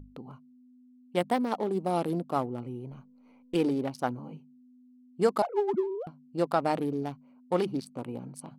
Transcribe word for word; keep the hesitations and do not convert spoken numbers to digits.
raamattua. Ja tämä oli vaarin kaulaliina. Elida sanoi. Joka ruudulla, joka värillä oli historiansa.